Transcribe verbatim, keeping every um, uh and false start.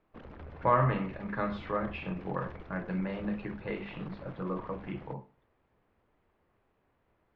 Farming and construction work are the main occupations of the local people.